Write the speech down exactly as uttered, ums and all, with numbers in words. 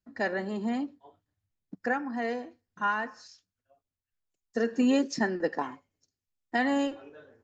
कर रहे हैं। क्रम है आज तृतीय छंद का, यानी